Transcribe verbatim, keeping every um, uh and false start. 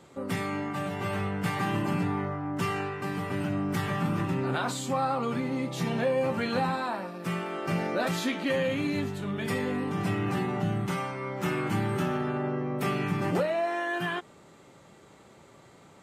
And I swallowed each and every lie that she gave to me.